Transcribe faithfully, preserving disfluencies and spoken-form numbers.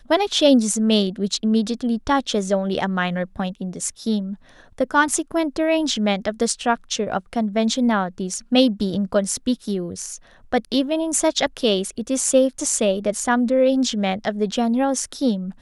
When a change is made which immediately touches only a minor point in the scheme, the consequent derangement of the structure of conventionalities may be inconspicuous. But even in such a case, it is safe to say that some derangement of the general scheme